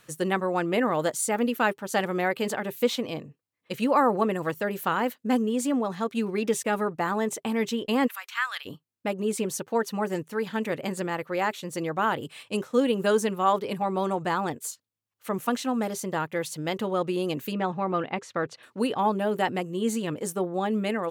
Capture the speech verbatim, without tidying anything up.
is the number one mineral that seventy-five percent of Americans are deficient in. If you are a woman over thirty-five, magnesium will help you rediscover balance, energy, and vitality. Magnesium supports more than three hundred enzymatic reactions in your body, including those involved in hormonal balance. From functional medicine doctors to mental well-being and female hormone experts, we all know that magnesium is the one mineral